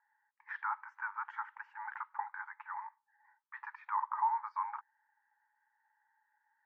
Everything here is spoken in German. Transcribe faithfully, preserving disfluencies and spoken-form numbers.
Die Stadt ist der wirtschaftliche Mittelpunkt der Region, bietet jedoch kaum besondere